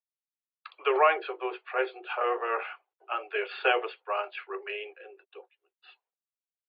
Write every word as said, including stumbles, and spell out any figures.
The ranks of those present, however, and their service branch remain in the documents.